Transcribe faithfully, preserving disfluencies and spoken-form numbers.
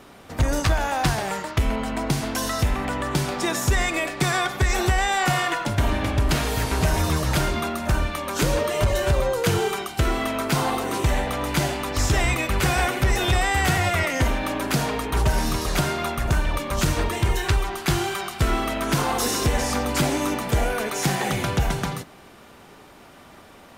Feels right. Just sing it, good feeling. Sing it, good feeling. Just listen to the birds sing.